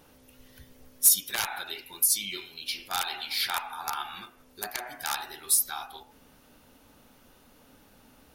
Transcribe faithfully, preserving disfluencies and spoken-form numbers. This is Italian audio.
Si tratta del consiglio municipale di Shah Alam, la capitale dello stato.